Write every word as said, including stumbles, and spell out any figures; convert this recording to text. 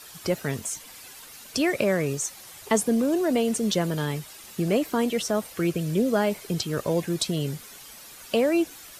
Difference. Dear Aries, as the moon remains in Gemini, you may find yourself breathing new life into your old routine. Aries,